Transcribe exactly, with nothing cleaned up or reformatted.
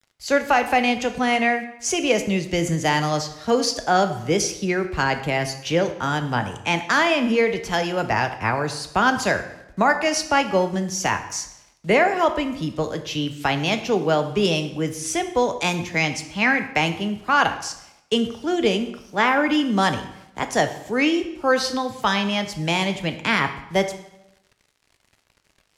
Certified financial planner, C B S News business analyst, host of this here podcast, Jill on Money. And I am here to tell you about our sponsor, Marcus by Goldman Sachs. They're helping people achieve financial well-being with simple and transparent banking products, including Clarity Money. That's a free personal finance management app that's